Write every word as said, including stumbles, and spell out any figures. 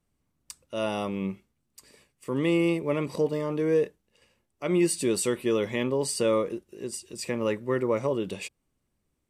Um, for me, when I'm holding onto it, I'm used to a circular handle, so it, it's it's kind of like, where do I hold it?